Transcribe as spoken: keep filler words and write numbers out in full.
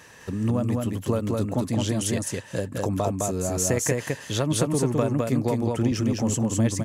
No âmbito, no âmbito do plano, plano de contingência de combate, combate à seca, já no setor urbano, que engloba o turismo e o consumo doméstico,